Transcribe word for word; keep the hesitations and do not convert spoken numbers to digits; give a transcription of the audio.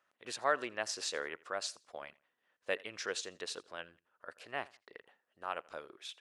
it is hardly necessary to press the point that interest and discipline are connected, not opposed.